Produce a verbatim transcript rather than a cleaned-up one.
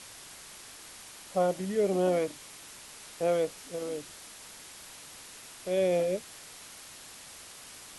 Ha, biliyorum, evet. Evet, evet. Ee,